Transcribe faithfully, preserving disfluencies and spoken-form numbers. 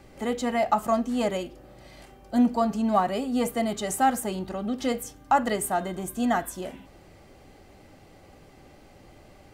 trecere a frontierei. În continuare, este necesar să introduceți adresa de destinație.